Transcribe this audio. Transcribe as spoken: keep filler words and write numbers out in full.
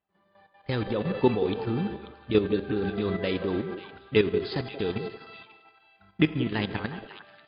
Theo giống của mỗi thứ đều được đường nhuần đầy đủ, đều được sanh trưởng. Đức Như Lai nói,